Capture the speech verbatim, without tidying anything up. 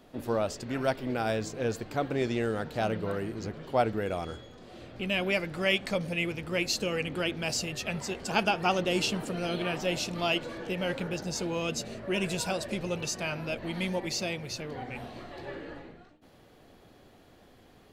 For us to be recognized as the company of the year in our category is a, quite a great honor. You know, we have a great company with a great story and a great message, and to, to have that validation from an organization like the American Business Awards really just helps people understand that we mean what we say and we say what we mean.